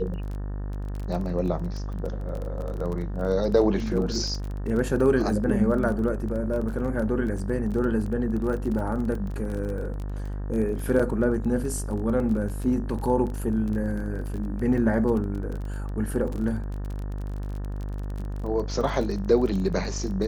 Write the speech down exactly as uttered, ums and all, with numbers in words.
يا عم يولع مين اسكندر دوري دوري الفلوس يا باشا. دوري الاسباني هيولع دلوقتي بقى. لا بكلمك على الدوري الاسباني. الدوري الاسباني دلوقتي بقى عندك الفرقه كلها بتنافس. اولا بقى في تقارب في في بين اللعيبه والفرق كلها. هو بصراحه الدوري اللي بحس